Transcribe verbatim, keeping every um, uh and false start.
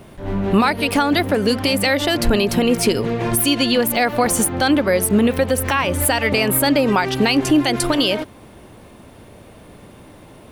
Mark your calendar for Luke Days Air Show twenty twenty-two. See the U S Air Force's Thunderbirds maneuver the skies Saturday and Sunday, March nineteenth and twentieth